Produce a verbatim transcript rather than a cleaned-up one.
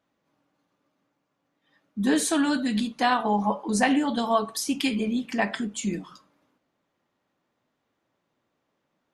Deux solos de guitare aux allures de rock psychédélique la clôturent.